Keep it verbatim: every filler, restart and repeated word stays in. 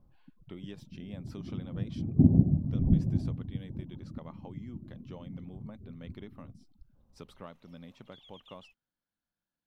to E S G and social innovation. Don't miss this opportunity to discover how you can join the movement and make a difference. Subscribe to the Nature Pact podcast